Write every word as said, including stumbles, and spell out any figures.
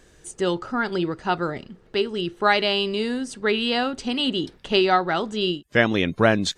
Still currently recovering. Bailey, Friday News Radio ten eighty K R L D. Family and friends